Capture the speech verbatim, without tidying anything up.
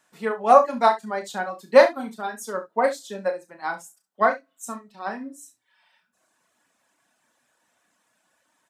Here, welcome back to my channel. Today I'm going to answer a question that has been asked quite some times.